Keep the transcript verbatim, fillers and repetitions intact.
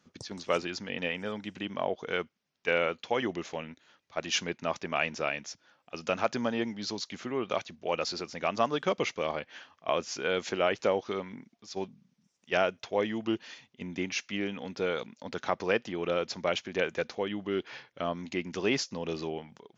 beziehungsweise ist mir in Erinnerung geblieben auch äh, der Torjubel von Paddy Schmidt nach dem eins eins. Also dann hatte man irgendwie so das Gefühl oder dachte, boah, das ist jetzt eine ganz andere Körpersprache als äh, vielleicht auch ähm, so ja, Torjubel in den Spielen unter, unter Capretti oder zum Beispiel der, der Torjubel ähm, gegen Dresden oder so,